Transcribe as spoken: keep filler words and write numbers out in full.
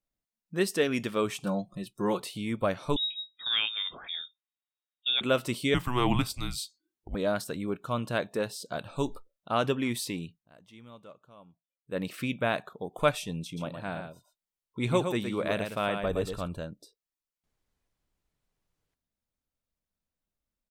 This daily devotional is brought to you by Hope. We'd love to hear from our listeners. We ask that you would contact us at hope r w c at gmail dot com with any feedback or questions you might have. We hope that you were edified by this content.